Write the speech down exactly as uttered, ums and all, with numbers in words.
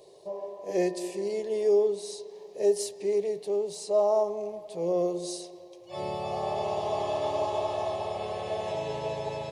et Filius et Spiritus Sanctus.